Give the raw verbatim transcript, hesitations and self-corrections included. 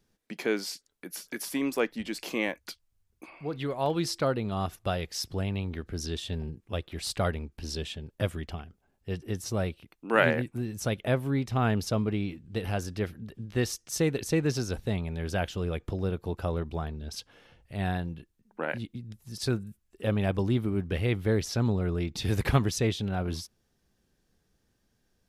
because it's it seems like you just can't. Well, you're always starting off by explaining your position, like your starting position every time. It, it's like right. It, it's like every time somebody that has a different this say that say this is a thing, and there's actually like political color blindness, and right. You, so I mean, I believe it would behave very similarly to the conversation I was